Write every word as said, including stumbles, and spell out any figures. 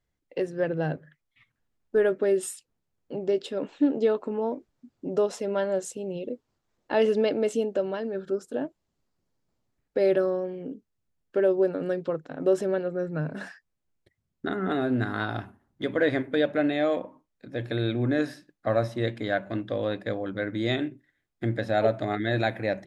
es verdad. Pero pues, de hecho, llevo como dos semanas sin ir. A veces me, me siento mal, me frustra, pero, pero bueno, no importa. Dos semanas no es nada. No, no, nada. Yo, por ejemplo, ya planeo de que el lunes, ahora sí, de que ya con todo, de que volver bien, empezar a tomarme la creatina